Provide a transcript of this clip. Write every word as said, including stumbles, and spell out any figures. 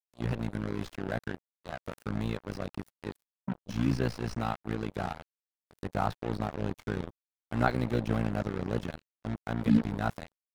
you hadn't even released your record yet. But for me, it was like, if, if Jesus is not really God, if the gospel is not really true, I'm not going to go join another religion. I'm, I'm going to be nothing.